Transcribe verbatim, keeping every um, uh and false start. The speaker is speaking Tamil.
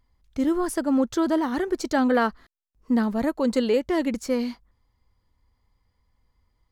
திருவாசகம் முற்றோதல் ஆரம்பிச்சுட்டாங்களா? நான் வர கொஞ்சம் லேட்டாகிடுச்சே.